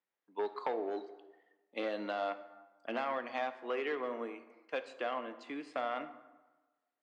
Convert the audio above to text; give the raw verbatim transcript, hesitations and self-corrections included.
cold. And uh, an hour and a half later, when we touched down in Tucson,